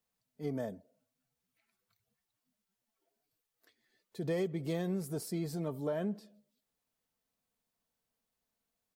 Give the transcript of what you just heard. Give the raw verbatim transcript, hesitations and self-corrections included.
Amen. Today begins the season of Lent.